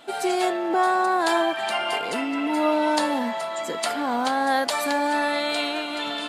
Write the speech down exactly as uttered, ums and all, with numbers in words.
trên ba đêm mùa giật khát thay.